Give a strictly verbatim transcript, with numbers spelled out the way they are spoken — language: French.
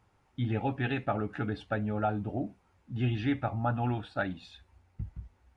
Il est repéré par le club espagnol Aldro, dirigé par Manolo Saiz.